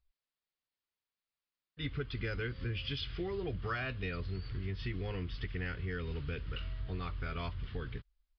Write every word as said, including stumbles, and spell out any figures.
Put together. There's just four little brad nails, and you can see one of them sticking out here a little bit, but I'll knock that off before it gets